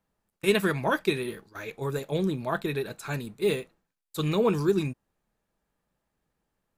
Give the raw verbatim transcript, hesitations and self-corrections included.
they never marketed it right, or they only marketed it a tiny bit, so no one really